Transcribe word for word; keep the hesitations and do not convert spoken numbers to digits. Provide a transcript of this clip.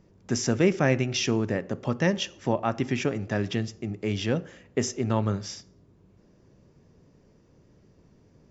The survey findings show that the potential for artificial intelligence in Asia is enormous.